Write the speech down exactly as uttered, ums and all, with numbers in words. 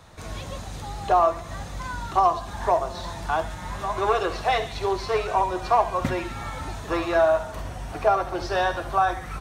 Dove past Promise and longer with us. Hence, you'll see on the top of the the, uh, the calipers there the flag